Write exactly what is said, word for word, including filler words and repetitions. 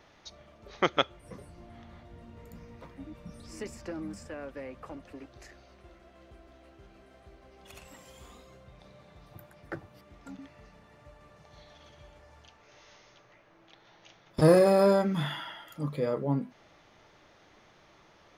System survey complete. Um. Okay, I want